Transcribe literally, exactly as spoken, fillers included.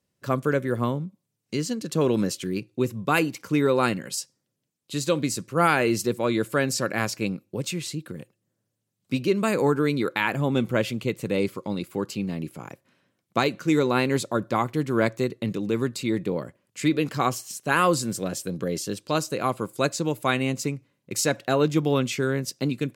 comfort of your home isn't a total mystery with Byte clear aligners. Just don't be surprised if all your friends start asking, what's your secret? Begin by ordering your at-home impression kit today for only fourteen ninety-five dollars. Byte clear aligners are doctor-directed and delivered to your door. Treatment costs thousands less than braces, plus they offer flexible financing, accept eligible insurance, and you can